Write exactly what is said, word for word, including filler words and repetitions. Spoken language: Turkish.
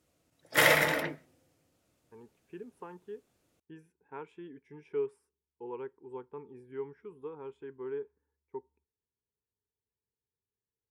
Hani film sanki biz her şeyi üçüncü şahıs olarak uzaktan izliyormuşuz da her şey böyle çok